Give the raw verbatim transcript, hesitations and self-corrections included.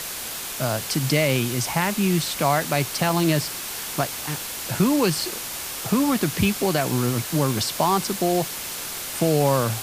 uh, today is have you start by telling us, like, who was, who were the people that were were responsible for